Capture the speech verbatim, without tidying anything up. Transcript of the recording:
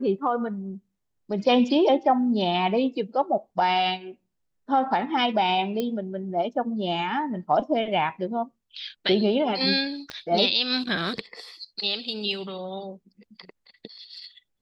thì thôi mình mình trang trí ở trong nhà đi, chừng có một bàn thôi, khoảng hai bàn đi, mình mình để trong nhà á, mình khỏi thuê rạp được không? Chị Vậy nghĩ là ừ, nhà để em hả? Nhà em thì nhiều đồ.